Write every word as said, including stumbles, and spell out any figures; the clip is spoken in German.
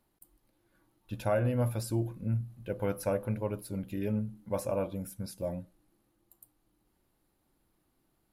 Die Teilnehmer versuchten, der Polizeikontrolle zu entgehen, was allerdings misslang.